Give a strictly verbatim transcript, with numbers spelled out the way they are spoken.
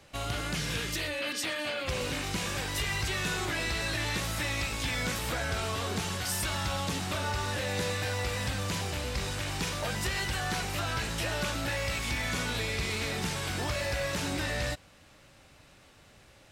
Did you, did you really think you found somebody? Or did the vodka make you leave with me?